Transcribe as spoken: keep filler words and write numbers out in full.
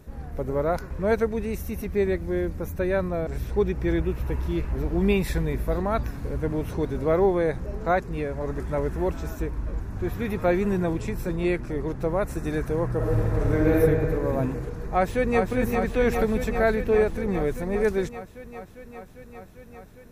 по дворах. Но это будет вести теперь якби постоянно. Сходы перейдут в такий уменьшенный формат. Это будут сходы дворовые, хатние, может быть, на вытворчестве. То есть люди повинны научиться не гуртоваться для того, как продавляться свої потребування. А сьогодні, в принципі, те, що ми чекали, то і отримується. Ми ведали,